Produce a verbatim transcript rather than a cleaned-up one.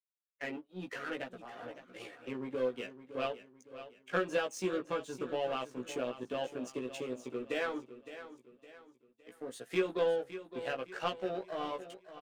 And you kind of got the vibe, oh, man, here we go again. Well, turns out Sieler punches the ball out from Chubb. The Dolphins get a chance to go down. They force a field goal. We have a couple of